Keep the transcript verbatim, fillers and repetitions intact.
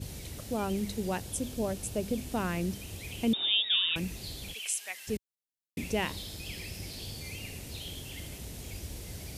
clung to what supports they could find and on, expecting death.